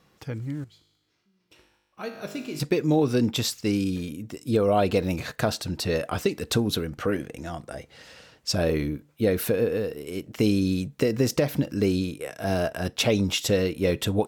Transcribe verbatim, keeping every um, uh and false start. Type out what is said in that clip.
ten years. I, I think it's a bit more than just the, the your eye getting accustomed to it. I think the tools are improving, aren't they? So, you know, for uh, it, the, the there's definitely a, a change to, you know, to what